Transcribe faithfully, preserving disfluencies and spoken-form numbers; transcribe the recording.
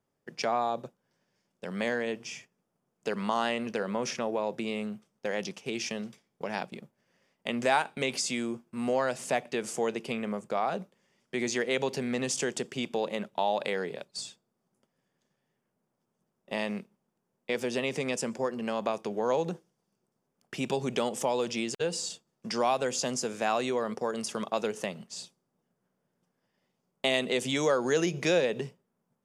their job, their marriage, their mind, their emotional well-being, their education, what have you. And that makes you more effective for the kingdom of God because you're able to minister to people in all areas. And if there's anything that's important to know about the world, people who don't follow Jesus draw their sense of value or importance from other things. And if you are really good